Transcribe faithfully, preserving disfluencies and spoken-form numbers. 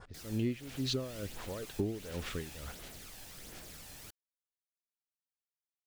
This unusual desire quite awed Elfrida.